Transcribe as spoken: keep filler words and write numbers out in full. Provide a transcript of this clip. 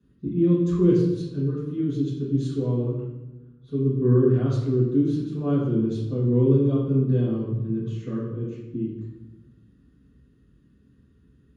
The eel twists and refuses to be swallowed, so the bird has to reduce its liveliness by rolling up and down in its sharp-edged beak.